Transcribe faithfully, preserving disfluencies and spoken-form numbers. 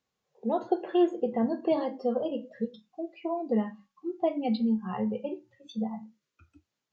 L'entreprise est un opérateur électrique concurrent de la Compañía General de Electricidad.